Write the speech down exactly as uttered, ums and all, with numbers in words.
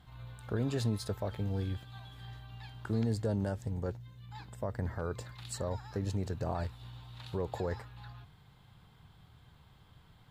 Green just needs to fucking leave. Green has done nothing but fucking hurt, so they just need to die real quick.